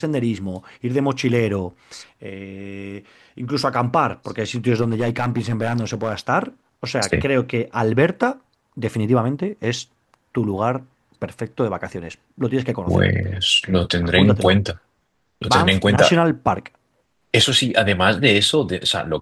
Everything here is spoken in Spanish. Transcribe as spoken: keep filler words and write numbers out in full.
senderismo, ir de mochilero, eh, incluso acampar, porque hay sitios donde ya hay campings en verano, se pueda estar. O sea, sí. creo que Alberta definitivamente es tu lugar perfecto de vacaciones. Lo tienes que conocer. Pues lo tendré Apúntatelo. en cuenta. Lo tendré en cuenta. National Park. Eso sí, además de eso, de, o sea, lo